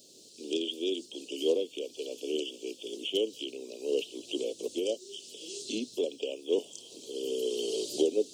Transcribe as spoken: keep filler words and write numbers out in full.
Desde el punto y hora que Antena tres de Televisión tiene una nueva estructura de propiedad y planteando, eh, bueno,